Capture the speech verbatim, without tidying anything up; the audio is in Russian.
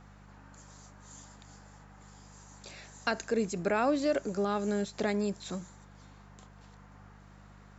открыть браузер главную страницу